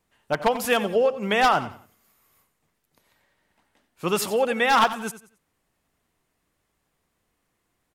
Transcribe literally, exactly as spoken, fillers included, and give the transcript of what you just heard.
Da kommen sie am Roten Meer an. Für das Rote Meer hatte das